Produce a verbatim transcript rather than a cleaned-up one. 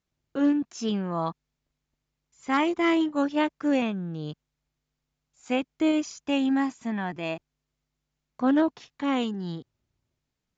運賃を最大ごひゃくえんに設定していますので、この機会に